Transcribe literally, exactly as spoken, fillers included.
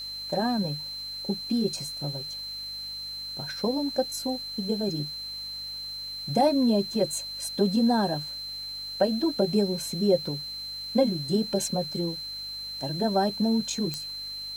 страны купечествовать. Пошел он к отцу и говорит: «Дай мне, отец, сто динаров, пойду по белу свету, на людей посмотрю, торговать научусь,